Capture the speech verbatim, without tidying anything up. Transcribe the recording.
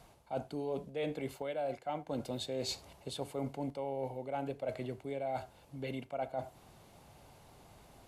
actuó dentro y fuera del campo, entonces eso fue un punto grande para que yo pudiera venir para acá.